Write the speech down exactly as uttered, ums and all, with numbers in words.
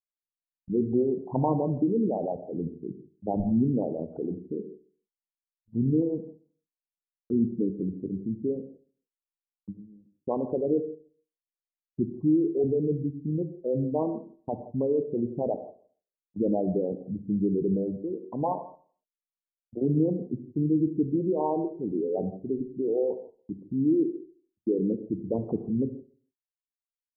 Ve bu tamamen bilimle alakalı bir şey. Ben bilimle alakalı bir şey. Bunu eğitmeye çalışıyorum. Çünkü şu ana kadar hep kötü olanı düşünüp ondan kaçmaya çalışarak genelde düşüncelerim oldu. Ama bunun üstünde getirdiği bir ağırlık oluyor. Yani sürekli o kötüyü görmek, kötüden kaçınmak